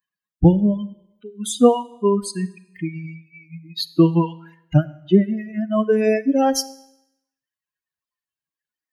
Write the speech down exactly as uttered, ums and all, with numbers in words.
Pon tus ojos en Cristo, tan lleno de gracia.